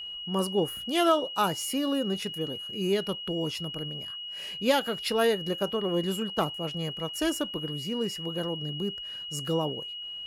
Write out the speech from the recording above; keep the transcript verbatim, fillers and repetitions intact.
Мозгов не дал, а силы на четверых. И это точно про меня. Я, как человек, для которого результат важнее процесса, погрузилась в огородный быт с головой.